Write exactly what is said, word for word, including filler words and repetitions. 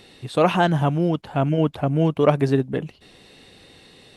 بصراحة انا هموت هموت هموت وراح جزيرة بالي.